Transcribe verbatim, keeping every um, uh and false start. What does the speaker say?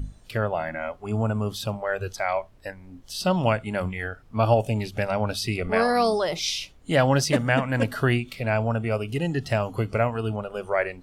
Carolina. We want to move somewhere that's out and somewhat, you know, near. My whole thing has been I want to see a mountain. Ruralish. Yeah, I want to see a mountain and a creek, and I want to be able to get into town quick, but I don't really want to live right in